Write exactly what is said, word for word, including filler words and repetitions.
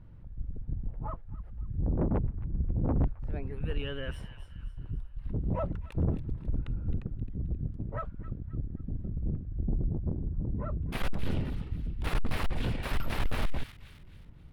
See if I can get a video of this.